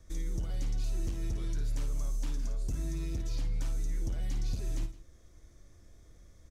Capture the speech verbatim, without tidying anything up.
You ain't shit. Put this nut in my bitch, my bitch. You know you ain't shit.